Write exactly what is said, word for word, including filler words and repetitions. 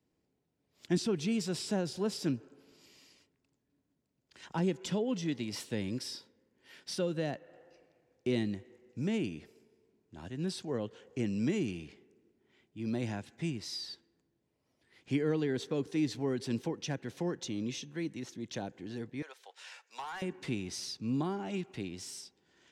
And so Jesus says, listen, I have told you these things so that in me, not in this world, in me, you may have peace. He earlier spoke these words in chapter fourteen. You should read these three chapters. They're beautiful. My peace, my peace